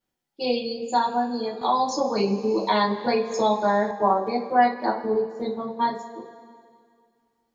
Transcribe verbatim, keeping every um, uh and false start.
Okay, Savanian also went to and played soccer for Detroit Catholic Central High School.